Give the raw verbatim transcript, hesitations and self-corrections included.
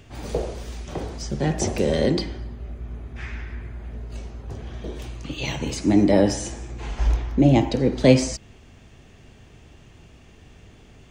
So that's good. But yeah, these windows may have to replace